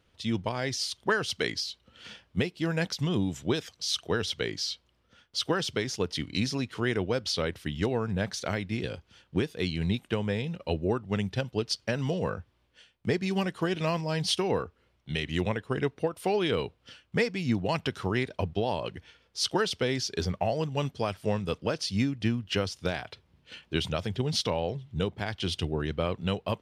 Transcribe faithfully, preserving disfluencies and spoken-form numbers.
to you by Squarespace. Make your next move with Squarespace. Squarespace lets you easily create a website for your next idea with a unique domain, award-winning templates, and more. Maybe you want to create an online store. Maybe you want to create a portfolio. Maybe you want to create a blog. Squarespace is an all-in-one platform that lets you do just that. There's nothing to install, no patches to worry about, no updates